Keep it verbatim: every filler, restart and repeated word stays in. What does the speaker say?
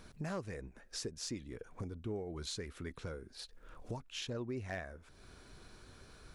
"Now then," said Celia, when the door was safely closed, "what shall we have?"